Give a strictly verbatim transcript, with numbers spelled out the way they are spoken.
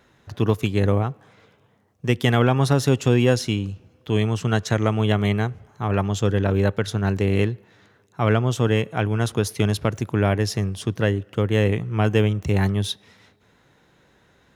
Arturo Figueroa, de quien hablamos hace ocho días y tuvimos una charla muy amena. Hablamos sobre la vida personal de él, hablamos sobre algunas cuestiones particulares en su trayectoria de más de veinte años